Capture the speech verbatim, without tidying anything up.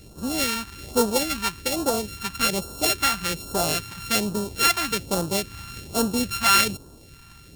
Here, the way defendant to try to sever herself can be ever defendant and be tried